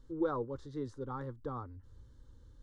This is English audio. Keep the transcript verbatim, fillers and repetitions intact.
well what it is that I have done.